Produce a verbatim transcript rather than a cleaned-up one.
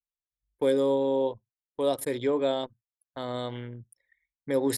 Puedo puedo hacer yoga, am, me